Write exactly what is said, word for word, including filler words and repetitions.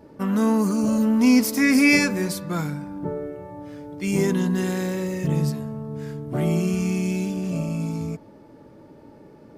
I don't know who needs to hear this, but the internet isn't real.